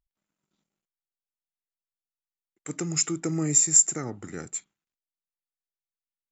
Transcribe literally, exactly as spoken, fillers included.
потому что это моя сестра блядь